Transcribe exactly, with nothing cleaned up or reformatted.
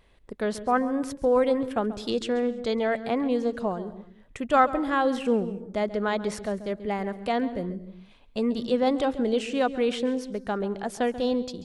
The correspondence poured in from theatre, dinner, and music hall to Torpenhow's room that they might discuss their plan of campaign in the event of military operations becoming a certainty.